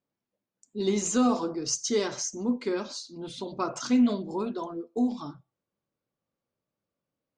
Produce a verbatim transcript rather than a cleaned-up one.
Les orgues Stier's Mockers ne sont pas très nombreux dans le Haut-Rhin.